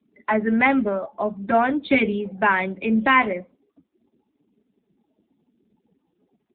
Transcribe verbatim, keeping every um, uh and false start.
as a member of Don Cherry's band in Paris.